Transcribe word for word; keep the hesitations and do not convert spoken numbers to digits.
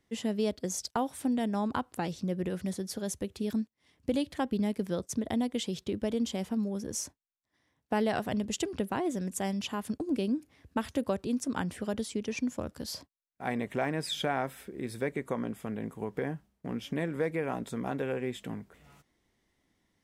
wert ist, auch von der Norm abweichende Bedürfnisse zu respektieren, belegt Rabbiner Gewürz mit einer Geschichte über den Schäfer Moses. Weil er auf eine bestimmte Weise mit seinen Schafen umging, machte Gott ihn zum Anführer des jüdischen Volkes. Ein kleines Schaf ist weggekommen von der Gruppe und schnell weggerannt zum anderen Richtung.